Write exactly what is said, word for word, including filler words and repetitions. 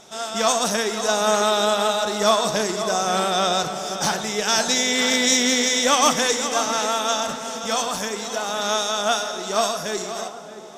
یا حیدر یا حیدر علی علی یا حیدر یا حیدر یا حیدر